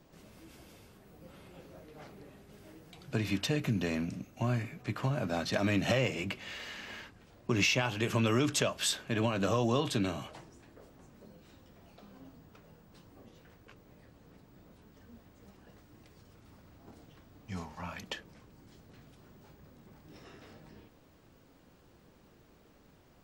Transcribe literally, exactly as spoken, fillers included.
But if you've taken Dean, why be quiet about it? I mean, Haig would have shouted it from the rooftops. He'd have wanted the whole world to know. You're right.